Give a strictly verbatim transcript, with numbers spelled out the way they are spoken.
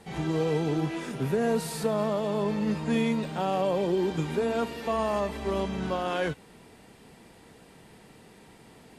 Grow, there's something out there far from my